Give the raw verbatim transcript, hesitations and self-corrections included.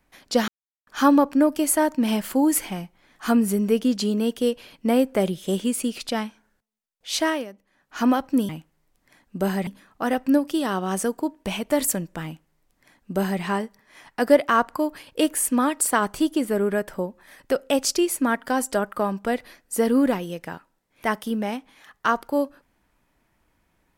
जहाँ हम अपनों के साथ महफूज हैं, हम जिंदगी जीने के नए तरीके ही सीख जाएं। शायद हम अपनी बहर और अपनों की आवाज़ों को बेहतर सुन पाएं। बहरहाल, अगर आपको एक स्मार्ट साथी की ज़रूरत हो तो H T Smartcast dot com पर ज़रूर आइएगा, ताकि मैं आपको